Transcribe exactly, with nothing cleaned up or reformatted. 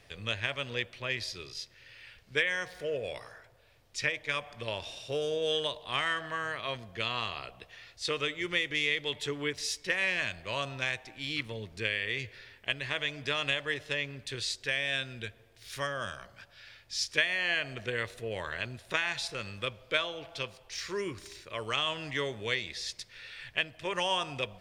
in the heavenly places. Therefore, take up the whole armor of God, so that you may be able to withstand on that evil day, and having done everything, to stand firm. Stand, therefore, and fasten the belt of truth around your waist, and put on the